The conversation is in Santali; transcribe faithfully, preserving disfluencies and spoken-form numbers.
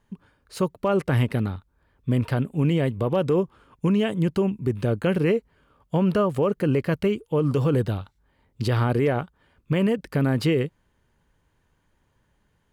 ᱥᱚᱠᱯᱟᱞ ᱛᱟᱦᱮᱸ ᱠᱟᱱᱟ, ᱢᱮᱱᱠᱷᱟᱱ ᱩᱱᱤ ᱟᱡ ᱵᱟᱵᱟ ᱫᱚ ᱩᱱᱤᱭᱟᱜ ᱧᱩᱛᱩᱢ ᱵᱤᱨᱫᱟᱹᱜᱟᱲ ᱨᱮ ᱚᱢᱫᱟᱣᱮᱠᱨ ᱞᱮᱠᱟᱛᱮᱭ ᱚᱞ ᱫᱚᱦᱚ ᱞᱮᱫᱟ, ᱡᱟᱦᱟᱸ ᱨᱮᱭᱟᱜ ᱢᱮᱱᱮᱫ ᱠᱟᱱᱟ ᱡᱮ